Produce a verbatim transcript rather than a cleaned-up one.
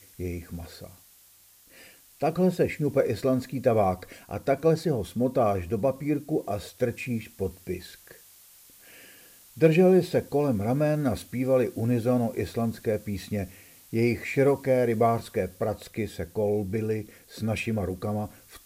jejich masa. Takhle se šňupe islandský tabák a takhle si ho smotáš do papírku a strčíš pod pisk. Drželi se kolem ramen a zpívali unizono islandské písně. Jejich široké rybářské pracky se kolbily s našima rukama v